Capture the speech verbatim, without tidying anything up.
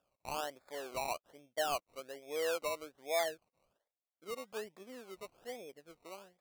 time for loss and doubt for the word on his wife. Little Baby Blue was afraid of his life.